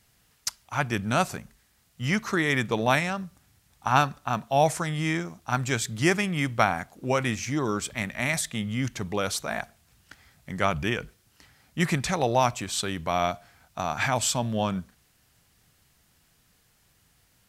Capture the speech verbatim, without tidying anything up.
I did nothing. You created the lamb. I'm, I'm offering you, I'm just giving you back what is yours and asking you to bless that. And God did. You can tell a lot, you see, by uh, how someone